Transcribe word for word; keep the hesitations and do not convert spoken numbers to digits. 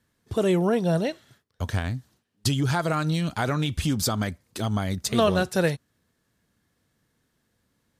put a ring on it. Okay. Do you have it on you? I don't need pubes on my on my table. No, not today.